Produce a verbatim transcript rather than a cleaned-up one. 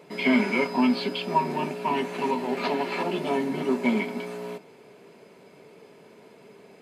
Canada on six one one five kilovolts on a forty-nine meter band.